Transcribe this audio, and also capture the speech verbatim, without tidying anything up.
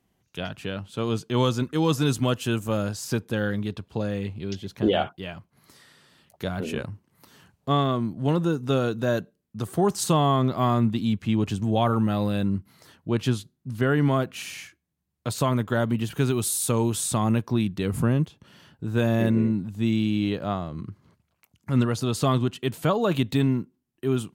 Gotcha. So it was it wasn't it wasn't as much of a sit there and get to play. It was just kind of yeah. yeah. Gotcha. Mm-hmm. Um, one of the, the that the fourth song on the E P, which is Watermelon, which is very much a song that grabbed me just because it was so sonically different than mm-hmm. the um than the rest of the songs, which it felt like it didn't it was